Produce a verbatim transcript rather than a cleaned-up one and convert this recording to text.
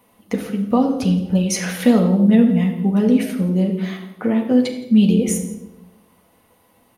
The football team plays her fellow Merrimack Valley foe the Dracut Middies.